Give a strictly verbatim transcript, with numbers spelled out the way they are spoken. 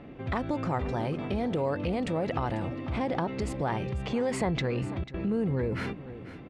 Apple CarPlay and or Android Auto, head-up display, keyless entry, moonroof.